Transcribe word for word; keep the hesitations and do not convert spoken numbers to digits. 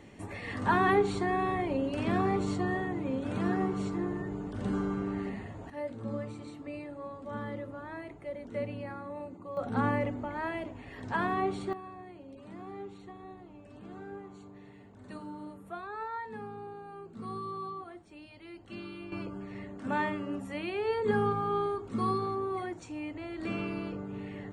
आशाएं आशाएं आशाएं हर कोशिश में हो वार वार कर दरियाओं को आर पार। आशाएं आशाएं आश तूफानों को चिर के मंजिलों को छीन ले।